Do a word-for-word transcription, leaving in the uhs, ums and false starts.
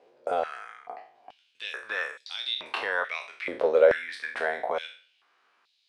Uh, that, that I didn't care about the people that I used and drank with.